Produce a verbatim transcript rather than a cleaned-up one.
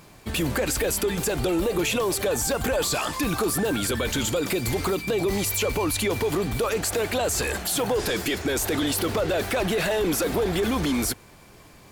Piłkarska stolica Dolnego Śląska zaprasza. Tylko z nami zobaczysz walkę dwukrotnego mistrza Polski o powrót do Ekstraklasy. W sobotę piętnastego listopada K G H M Zagłębie Lubin